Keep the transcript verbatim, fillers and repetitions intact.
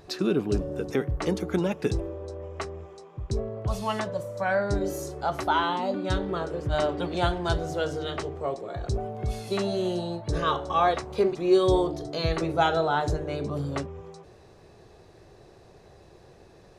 intuitively that they're interconnected. I was one of the first of five young mothers of the Young Mothers Residential Program. Seeing how art can build and revitalize a neighborhood.